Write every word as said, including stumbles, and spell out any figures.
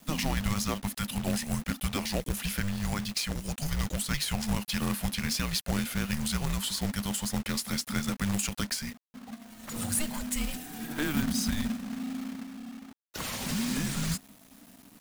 D'argent et de hasard peuvent être dangereux. Perte d'argent, conflits familiaux, addiction. Retrouvez nos conseils sur joueur tiret info tiret service point f r et au zéro neuf soixante-quatorze soixante-quinze treize treize. Appel non surtaxé. Vous écoutez R M C.